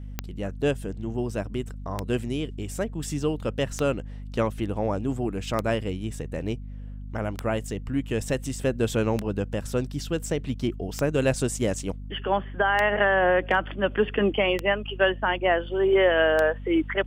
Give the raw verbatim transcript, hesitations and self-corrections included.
qu'il y a neuf nouveaux arbitres en devenir et cinq ou six autres personnes qui enfileront à nouveau le chandail rayé cette année, Mme Kreitz est plus que satisfaite de ce nombre de personnes qui souhaitent s'impliquer au sein de l'association. Je considère euh, quand il y en a plus qu'une quinzaine qui veulent s'engager, euh, c'est très